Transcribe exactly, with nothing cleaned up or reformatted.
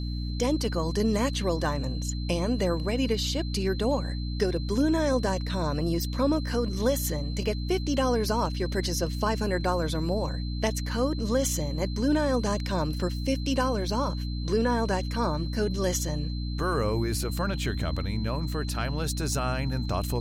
Dentigold and natural diamonds. And they're ready to ship to your door. Go to Blue Nile dot com and use promo code LISTEN to get fifty dollars off your purchase of five hundred dollars or more. That's code LISTEN at Blue Nile dot com for fifty dollars off. Blue Nile dot com, code LISTEN. Burrow is a furniture company known for timeless design and thoughtful